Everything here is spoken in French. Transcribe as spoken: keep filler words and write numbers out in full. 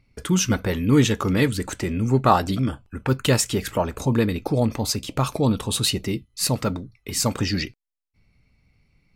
à tous, je m'appelle Noé Jacomet, vous écoutez Nouveau Paradigme, le podcast qui explore les problèmes et les courants de pensée qui parcourent notre société, sans tabou et sans préjugés.